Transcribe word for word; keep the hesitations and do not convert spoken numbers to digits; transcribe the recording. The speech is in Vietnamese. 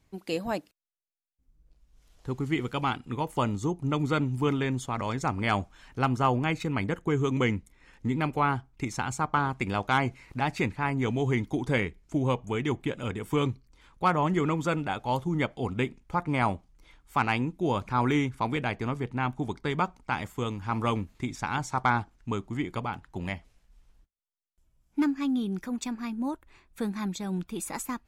kế hoạch. Thưa quý vị và các bạn, góp phần giúp nông dân vươn lên xóa đói giảm nghèo, làm giàu ngay trên mảnh đất quê hương mình. Những năm qua, thị xã Sapa, tỉnh Lào Cai đã triển khai nhiều mô hình cụ thể phù hợp với điều kiện ở địa phương. Qua đó, nhiều nông dân đã có thu nhập ổn định, thoát nghèo. Phản ánh của Thào Ly, phóng viên Đài Tiếng nói Việt Nam khu vực Tây Bắc tại phường Hàm Rồng, thị xã Sapa. Mời quý vị và các bạn cùng nghe. Năm hai nghìn không trăm hai mươi mốt, phường Hàm Rồng, thị xã Sapa